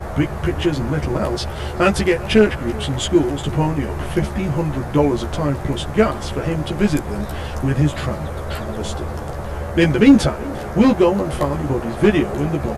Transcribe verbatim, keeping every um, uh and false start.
big pictures and little else, and to get church groups and schools to pony up fifteen hundred dollars a time plus gas for him to visit them with his tra travesty. In the meantime, we'll go and find Buddy's video in the book